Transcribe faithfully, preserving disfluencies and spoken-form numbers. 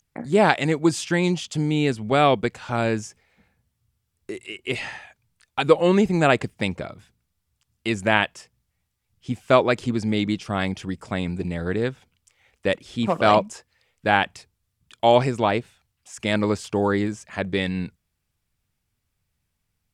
Yeah, and it was strange to me as well because it, it, the only thing that I could think of is that he felt like he was maybe trying to reclaim the narrative, that he totally. felt that all his life, scandalous stories had been